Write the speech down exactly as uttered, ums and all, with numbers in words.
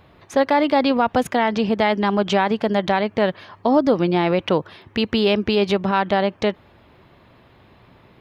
सरकारी गाॾियूं वापसि कराइण जी हिदायतनामो जारी कंदड़ डायरेक्टर उहिदो विञाए वेठो। P P M P A जो भाउ डायरेक्टर